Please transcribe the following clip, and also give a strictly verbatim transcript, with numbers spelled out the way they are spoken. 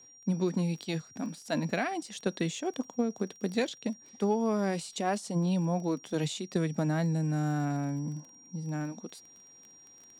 не будет никаких там социальных гарантий, что-то еще такое, какой-то поддержки, то сейчас они могут рассчитывать банально на, не знаю, на какую-то